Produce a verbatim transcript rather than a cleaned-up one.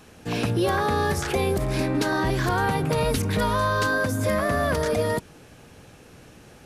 Your strength, my heart is close to you.